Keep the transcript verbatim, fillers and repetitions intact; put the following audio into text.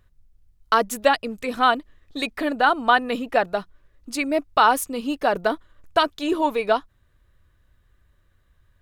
ਅੱਜ ਦਾ ਇਮਤਿਹਾਨ ਲਿਖਣ ਦਾ ਮਨ ਨਹੀਂ ਕਰਦਾ। ਜੇ ਮੈਂ ਪਾਸ ਨਹੀਂ ਕਰਦਾ ਤਾਂ ਕੀ ਹੋਵੇਗਾ?